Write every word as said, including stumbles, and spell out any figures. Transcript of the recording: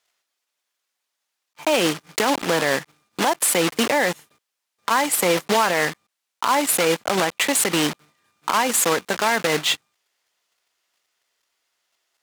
Hey, don't litter. Let's save the earth. I save water. I save electricity. I sort the garbage.